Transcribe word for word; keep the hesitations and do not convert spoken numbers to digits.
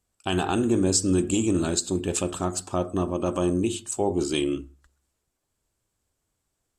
Eine angemessene Gegenleistung der Vertragspartner war dabei nicht vorgesehen.